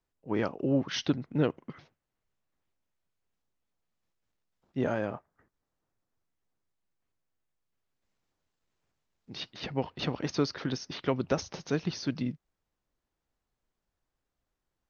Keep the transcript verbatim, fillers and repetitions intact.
Oh ja, oh, stimmt, ne? Ja, ja. Ich, ich habe auch, ich habe auch echt so das Gefühl, dass ich glaube, das tatsächlich so die,